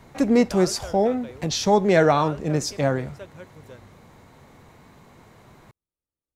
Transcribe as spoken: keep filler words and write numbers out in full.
He took me to his home and showed me around in his area.